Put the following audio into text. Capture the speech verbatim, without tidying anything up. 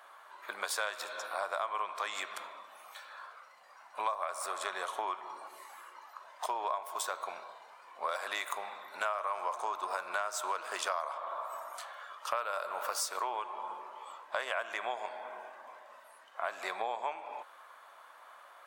في المساجد، هذا أمر طيب. الله عز وجل يقول: قوا أنفسكم وأهليكم نارا وقودها الناس والحجارة. قال المفسرون: أي علموهم علموهم